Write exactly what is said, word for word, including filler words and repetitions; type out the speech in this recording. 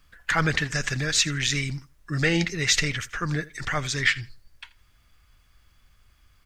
commented that the Nazi regime remained in a state of permanent improvisation.